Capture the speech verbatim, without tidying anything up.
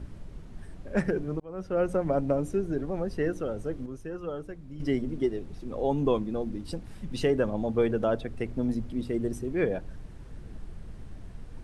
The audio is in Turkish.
Evet, bunu bana sorarsan ben dansöz derim ama şeye sorarsak, Buse'ye sorarsak D J gibi gelebilir. Şimdi on doğum gün olduğu için bir şey demem. O böyle daha çok tekno müzik gibi şeyleri seviyor ya.